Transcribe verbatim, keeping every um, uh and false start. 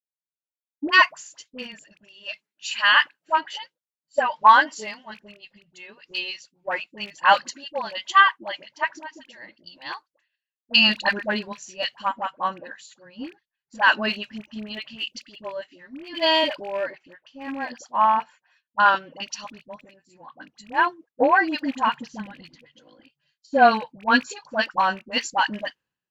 Next is the chat function. So on Zoom, one thing you can do is write things out to people in a chat, like a text message or an email, and everybody will see it pop up on their screen. So that way you can communicate to people if you're muted or if your camera is off, um, and tell people things you want them to know, or you can talk to someone individually. So once you click on this button that